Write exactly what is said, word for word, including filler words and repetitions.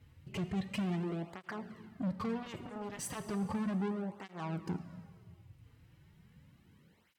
che perché all'epoca il colle non era stato ancora ben installato.